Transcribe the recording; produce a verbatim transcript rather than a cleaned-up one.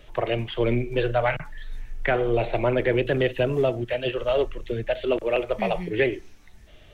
parlem segurament més endavant, que la setmana que ve també fem la vuitena jornada d'oportunitats laborals de Palafrugell.